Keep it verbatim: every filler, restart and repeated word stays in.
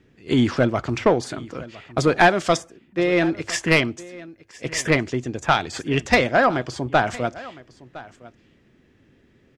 i själva Control Center. Alltså även fast det är en extremt, extremt liten detalj så irriterar jag mig på sånt där för att